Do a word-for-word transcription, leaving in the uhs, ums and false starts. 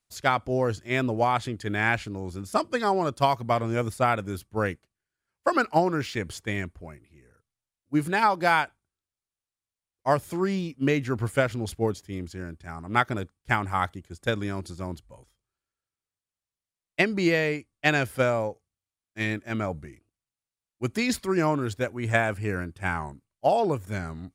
Scott Boras and the Washington Nationals, and something I want to talk about on the other side of this break from an ownership standpoint here. We've now got our three major professional sports teams here in town. I'm not going to count hockey because Ted Leonsis owns both. N B A, N F L, and M L B. With these three owners that we have here in town, all of them